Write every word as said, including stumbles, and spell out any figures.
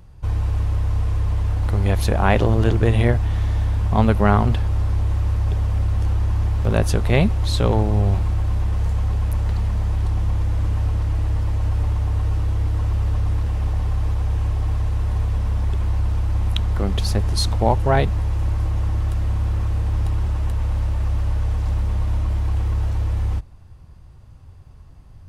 Going to have to idle a little bit here on the ground, but that's okay. So going to set the squawk right.